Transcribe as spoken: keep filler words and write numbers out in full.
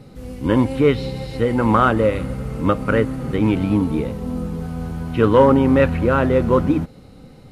Në-nqesh në male më pret dhe një lindje, qëlloni me fjale godit.